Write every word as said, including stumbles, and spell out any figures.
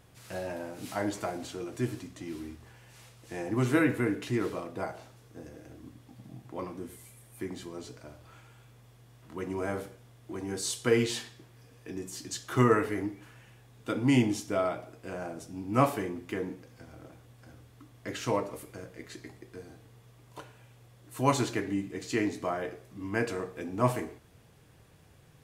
and Einstein's relativity theory. And he was very, very clear about that. Um, one of the things was uh, when you have when you have space and it's it's curving, that means that uh, nothing can uh, exert of uh, ex uh, forces can be exchanged by matter and nothing.